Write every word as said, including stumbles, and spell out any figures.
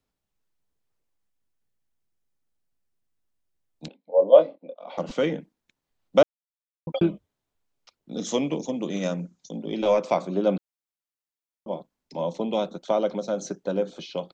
والله حرفيا. الفندق فندق ايه يا عم؟ فندق ايه لو هدفع في الليله؟ طبعا ما هو فندق هتدفع لك مثلا ستة آلاف في الشهر.